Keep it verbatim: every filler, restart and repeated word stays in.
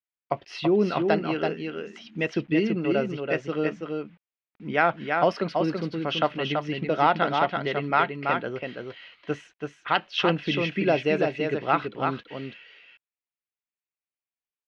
Optionen, auch dann ihre, ihre sich mehr zu bilden oder sich bessere, bessere ja, ja, Ausgangspositionen zu verschaffen, indem sie sich einen Berater anschaffen, der den Markt kennt. Also, also das, das hat schon für die Spieler sehr, sehr viel gebracht und